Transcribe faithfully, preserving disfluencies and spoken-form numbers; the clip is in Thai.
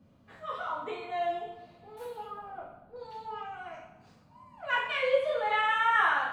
หอมทีนึง